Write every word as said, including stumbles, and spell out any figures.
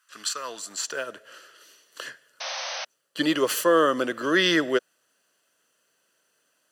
themselves instead. You need to affirm and agree with